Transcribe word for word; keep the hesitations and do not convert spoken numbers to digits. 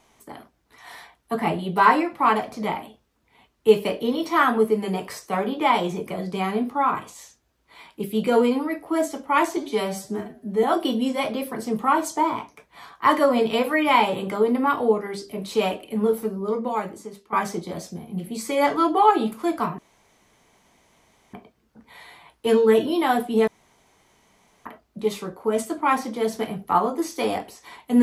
So, okay, you buy your product today. If at any time within the next thirty days it goes down in price, if you go in and request a price adjustment, they'll give you that difference in price back. I go in every day and go into my orders and check and look for the little bar that says price adjustment. And if you see that little bar, you click on it. It'll let you know if you have. Just request the price adjustment and follow the steps. And